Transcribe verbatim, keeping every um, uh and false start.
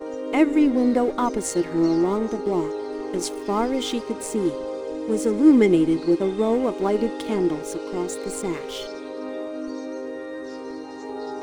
Every window opposite her along the block, as far as she could see, was illuminated with a row of lighted candles across the sash.